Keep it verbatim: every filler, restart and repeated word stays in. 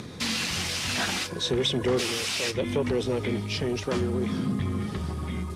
So there's some dirt in there, so that filter has not been changed regularly.